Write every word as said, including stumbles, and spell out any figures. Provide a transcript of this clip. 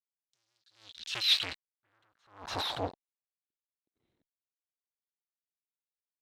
cestu. cestu.